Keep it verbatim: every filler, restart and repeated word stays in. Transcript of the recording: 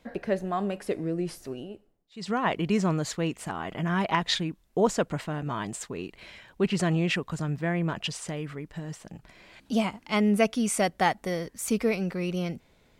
because mum makes it really sweet. She's right, it is on the sweet side, and I actually also prefer mine sweet, which is unusual because I'm very much a savoury person. Yeah, and Zeki said that the secret ingredient